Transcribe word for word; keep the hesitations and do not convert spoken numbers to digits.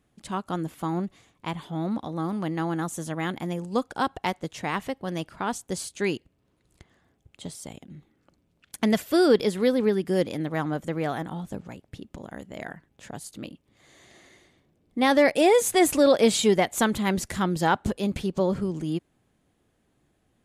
talk on the phone at home alone when no one else is around, and they look up at the traffic when they cross the street. Just saying. And the food is really, really good in the realm of the real, and all the right people are there. Trust me. Now, there is this little issue that sometimes comes up in people who leave.